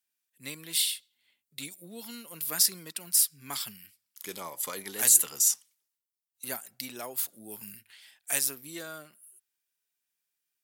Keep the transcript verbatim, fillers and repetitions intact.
nämlich die Uhren und was sie mit uns machen. Genau, vor allem Letzteres. Also, ja, die Laufuhren. Also wir